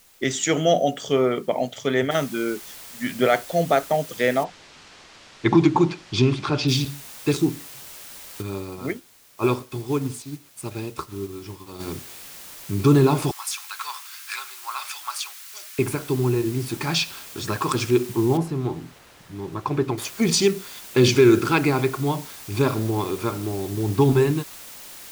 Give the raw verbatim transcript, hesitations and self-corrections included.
et sûrement entre, bah, entre les mains de, du- de la combattante Rena. Écoute, écoute, j'ai une stratégie. Tesso. Euh, Oui, alors, ton rôle ici, ça va être de, genre, euh, me donner l'information, d'accord? Ramène-moi l'information où exactement l'ennemi se cache, d'accord? Et je vais lancer mon, mon- ma compétence ultime et je vais le draguer avec moi vers mon, vers mon, mon domaine.